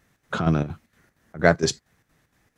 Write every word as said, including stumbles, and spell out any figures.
kind of, I got this